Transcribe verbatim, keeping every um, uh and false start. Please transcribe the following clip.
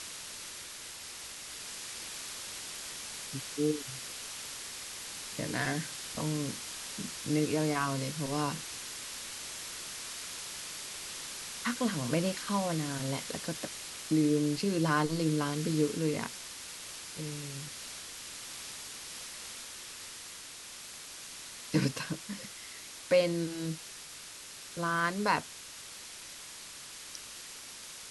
อืมเดี๋ยวนะต้องนึกยาวๆเลยเพราะว่าพักหลังไม่ได้เข้านานแหละแล้วก็แบบลืมชื่อร้านลืมร้านไปเยอะเลยอ่ะเออเดี๋ยวต้องเป็นร้านแบบ